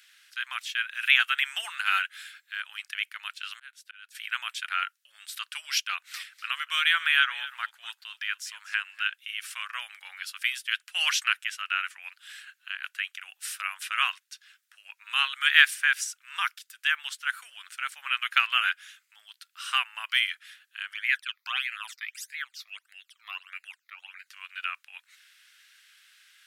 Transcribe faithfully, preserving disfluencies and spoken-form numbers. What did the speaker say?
matcher redan imorgon här och inte vilka matcher som helst. Det är rätt fina matcher här onsdag, torsdag. Men om vi börjar med då Makoto och det som hände i förra omgången, så finns det ju ett par snackisar därifrån. Jag tänker då framförallt på Malmö F F:s maktdemonstration, för det får man ändå kalla det, mot Hammarby. Vi vet ju att Bayern har haft extremt svårt mot Malmö borta och har inte vunnit där på